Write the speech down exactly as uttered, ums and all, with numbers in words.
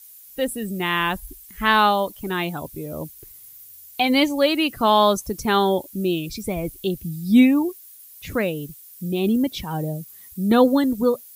This is Nath. How can I help you? And this lady calls to tell me, she says, if you trade Manny Machado, no one will